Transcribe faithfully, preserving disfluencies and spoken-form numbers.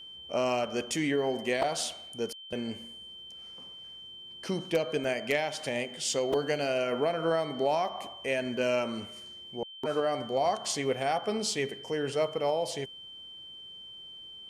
Uh, the two-year-old gas that's been cooped up in that gas tank. So we're gonna run it around the block, and um, we'll run it around the block, see what happens, see if it clears up at all, see if